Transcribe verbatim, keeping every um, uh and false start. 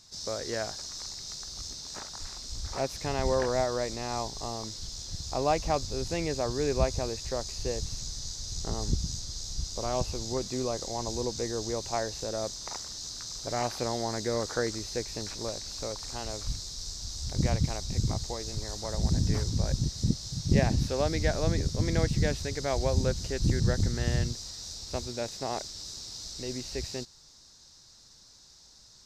But yeah, that's kind of where we're at right now. Um, I like how, the thing is, I really like how this truck sits, um, but I also would do like want a little bigger wheel tire setup, but I also don't want to go a crazy six inch lift, so it's kind of, I've got to kind of pick my poison here on what I want to do. But yeah, so let me get, let me let me know what you guys think about what lift kits you would recommend, something that's not maybe six inch